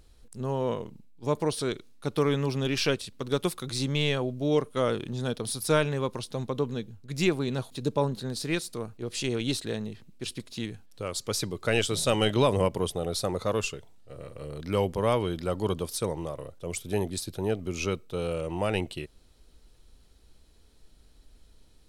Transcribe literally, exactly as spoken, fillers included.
но вопросы, которые нужно решать, подготовка к зиме, уборка, не знаю, там социальные вопросы и тому подобное, где вы находите дополнительные средства и вообще есть ли они в перспективе? Да, спасибо. Конечно, самый главный вопрос, наверное, самый хороший для управы и для города в целом Нарвы, потому что денег действительно нет, бюджет маленький.